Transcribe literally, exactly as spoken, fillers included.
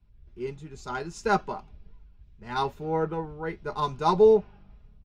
into the side of step up. Now for the right, the um double.